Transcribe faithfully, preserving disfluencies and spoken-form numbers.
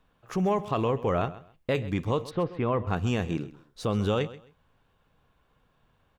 বাথৰুমৰ ফালৰ পৰা এক বিভৎস চিঞৰ ভাঁহি আহিল, সঞ্জয়!